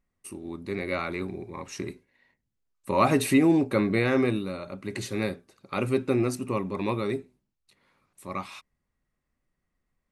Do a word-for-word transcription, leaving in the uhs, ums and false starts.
والدنيا جايه عليهم وما اعرفش ايه. فواحد فيهم كان بيعمل ابلكيشنات، عارف انت الناس بتوع البرمجه دي. فراح